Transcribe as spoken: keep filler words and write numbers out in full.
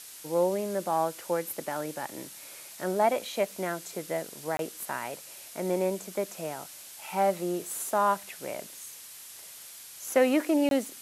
rolling the ball towards the belly button. And let it shift now to the right side, and then into the tail. Heavy, soft ribs. So you can use